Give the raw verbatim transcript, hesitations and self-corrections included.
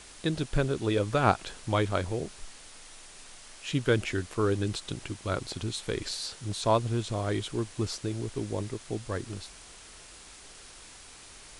independently of that, might I hope?" She ventured for an instant to glance at his face, and saw that his eyes were glistening with a wonderful brightness.